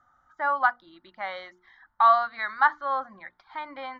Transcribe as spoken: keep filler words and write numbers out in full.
so lucky because all of your muscles and your tendons